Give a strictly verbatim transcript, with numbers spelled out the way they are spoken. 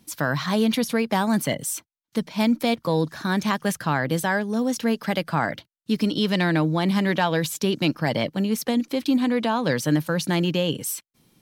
for high interest rate balances. The PenFed Gold Contactless Card is our lowest rate credit card. You can even earn a one hundred dollars statement credit when you spend fifteen hundred dollars in the first ninety days.